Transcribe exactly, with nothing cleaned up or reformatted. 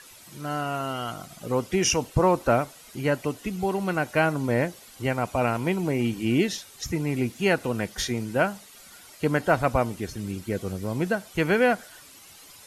να ρωτήσω πρώτα για το τι μπορούμε να κάνουμε για να παραμείνουμε υγιείς στην ηλικία των εξήντα και μετά θα πάμε και στην ηλικία των εβδομήντα και βέβαια